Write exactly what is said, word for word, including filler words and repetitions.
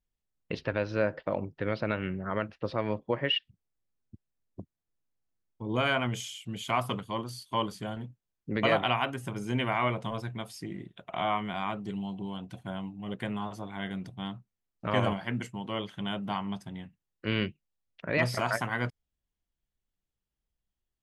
استفزك فقمت مثلا عملت تصرف وحش؟ والله انا مش مش عصبي خالص خالص يعني. فلا، بجد؟ لو حد استفزني بحاول اتماسك نفسي، أعمل- اعدي الموضوع، انت فاهم، ولا كان حصل حاجه، انت فاهم. كده ما اه. بحبش موضوع الخناقات ده عامه يعني. امم. اريح بس كام احسن حاجه. حاجه